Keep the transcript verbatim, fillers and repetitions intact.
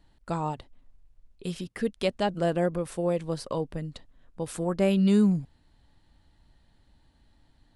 God, if he could get that letter before it was opened, before they knew.